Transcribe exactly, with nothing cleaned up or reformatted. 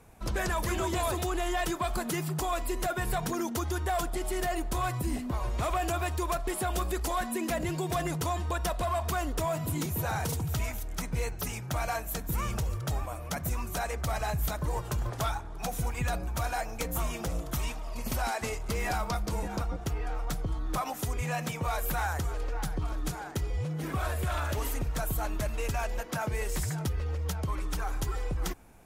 Bena wino yesu mune yari wako difficult tabesa purukutu da utitire ripoti abana betu bapisa mu vikoti ngani nguboni kompota paba kwendoti fifty thirty balance team koma ngati mzale balance ko ba mufulira tubalange team team nisale e abako ba mufulira ni basali ni basali osinka sanda ndela database